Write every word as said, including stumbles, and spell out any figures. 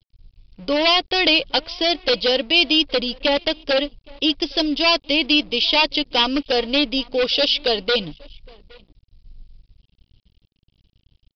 दोआ धड़े अक्सर तजर्बे दी तरीकै तक्कर इक समझौते दी दिशा च कम्म करने दी कोशश करदे न।